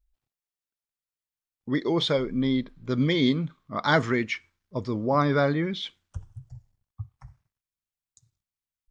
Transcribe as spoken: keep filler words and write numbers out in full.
We also need the mean or average of the y values.